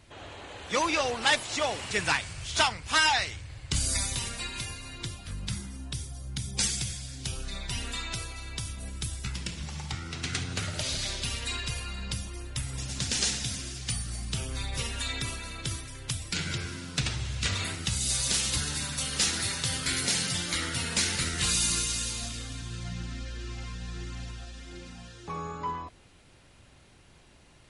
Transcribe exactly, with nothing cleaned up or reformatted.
悠悠 Live Show 现在上拍。